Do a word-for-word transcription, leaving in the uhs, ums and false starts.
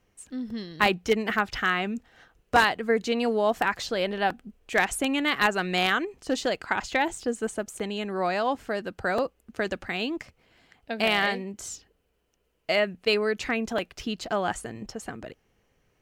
Mm-hmm. I didn't have time. But Virginia Woolf actually ended up dressing in it as a man. So she like cross-dressed as the Subsinian royal for the pro for the prank. Okay. And uh, they were trying to like teach a lesson to somebody.